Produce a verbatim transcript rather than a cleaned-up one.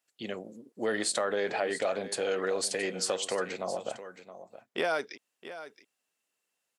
you know, where you started, how you got into real estate and self-storage and all of that. Yeah. Yeah.